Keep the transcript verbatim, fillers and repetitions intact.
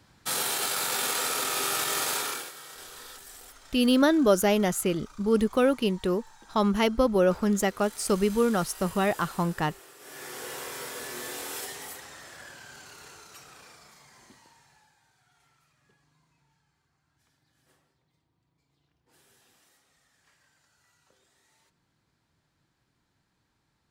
তিনিমান বজাই নাছিল বোধ কৰোঁ কিন্তু সম্ভাব্য বৰষুণজাকত ছবিবোৰ নষ্ট হোৱাৰ আশংকাত